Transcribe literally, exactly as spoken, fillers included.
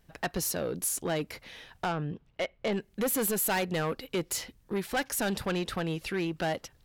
episodes. Like, um, and this is a side note, it reflects on twenty twenty-three, but